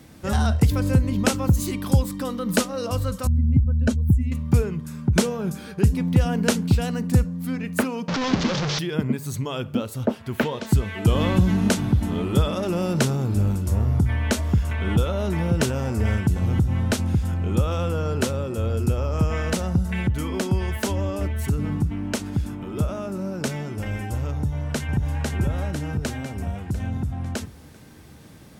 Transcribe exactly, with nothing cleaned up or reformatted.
Ja, ich weiß ja nicht mal, was ich hier groß kontern soll, außer dass ich nicht mal depressiv bin. Lol, ich geb dir einen kleinen Tipp für die Zukunft. Recherchieren nächstes Mal besser, du Fotze. La, la, la, la, la, la, la, la, la, la, la, la, la, la, du Fotze. La, la, la, la, la, la, la, la, la.